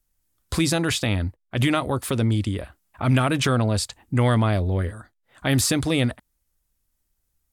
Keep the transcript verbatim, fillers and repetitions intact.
Please understand, I do not work for the media. I'm not a journalist, nor am I a lawyer. I am simply an